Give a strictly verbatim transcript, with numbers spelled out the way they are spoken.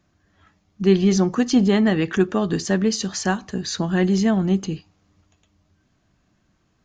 Des liaisons quotidiennes avec le port de Sablé-sur-Sarthe sont réalisées en été.